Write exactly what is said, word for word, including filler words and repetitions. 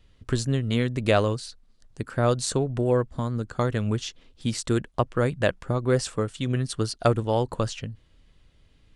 The prisoner neared the gallows. The crowd so bore upon the cart in which he stood upright that progress for a few minutes was out of all question.